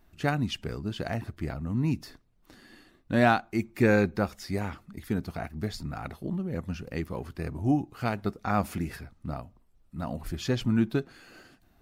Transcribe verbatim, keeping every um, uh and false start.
Luciani speelde zijn eigen piano niet. Nou ja, ik uh, dacht, ja, ik vind het toch eigenlijk best een aardig onderwerp om zo even over te hebben. Hoe ga ik dat aanvliegen? Nou, na ongeveer zes minuten